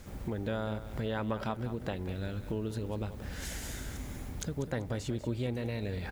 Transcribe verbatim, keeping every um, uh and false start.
เหมือนจะพยายามบังคับให้กูแต่งเนี่ยแล้วกูรู้สึกว่าแบบถ้ากูแต่งไปชีวิตกูเฮี้ยนแน่ๆเลย